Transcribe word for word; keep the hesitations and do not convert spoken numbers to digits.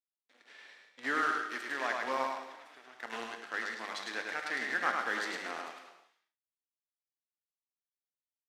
You're, if you're like, well, I feel like I'm a little bit crazy when I do that, can I tell you, you're not crazy enough.